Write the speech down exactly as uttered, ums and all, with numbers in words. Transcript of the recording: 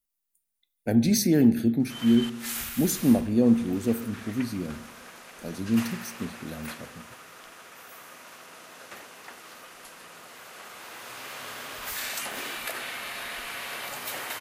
Beim diesjährigen Krippenspiel mussten Maria und Josef improvisieren, weil sie den Text nicht gelernt hatten.